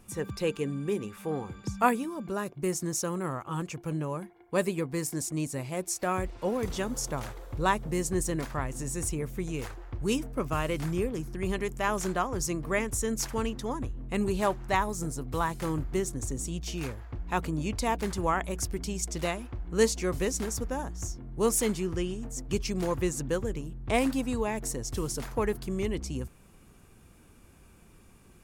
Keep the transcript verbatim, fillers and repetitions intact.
have taken many forms. Are you a Black business owner or entrepreneur? Whether your business needs a head start or a jump start, Black Business Enterprises is here for you. We've provided nearly three hundred thousand dollars in grants since twenty twenty, and we help thousands of Black-owned businesses each year. How can you tap into our expertise today? List your business with us. We'll send you leads, get you more visibility, and give you access to a supportive community of